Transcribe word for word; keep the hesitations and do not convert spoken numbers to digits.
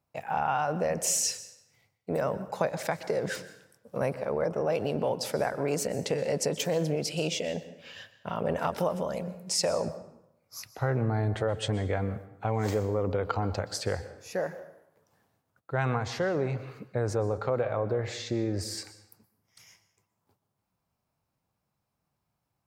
uh, that's, you know, quite effective. Like I wear the lightning bolts for that reason. To it's a transmutation um, and up-leveling. So, pardon my interruption again. I want to give a little bit of context here. Sure. Grandma Shirley is a Lakota elder. She's